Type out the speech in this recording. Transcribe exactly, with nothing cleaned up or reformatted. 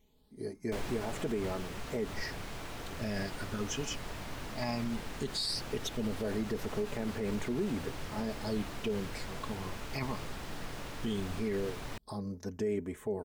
you, you, you have to be on edge uh, about it. Um, it's it's been a very difficult campaign to read. I, I don't recall ever being here on the day before